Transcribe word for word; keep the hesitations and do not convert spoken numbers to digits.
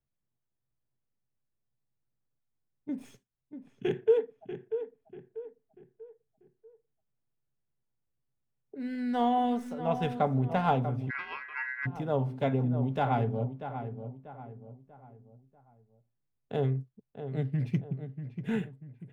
Nossa, nossa, eu ia ficar muita raiva, viu? Não, eu ficaria muita raiva. Muita raiva, muita raiva, muita raiva, muita raiva. É. É.